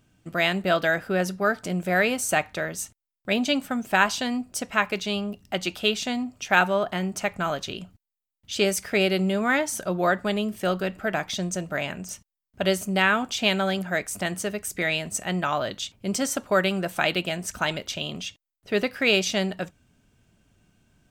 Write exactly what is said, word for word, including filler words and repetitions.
brand builder who has worked in various sectors, ranging from fashion to packaging, education, travel, and technology. She has created numerous award-winning feel-good productions and brands, but is now channeling her extensive experience and knowledge into supporting the fight against climate change through the creation of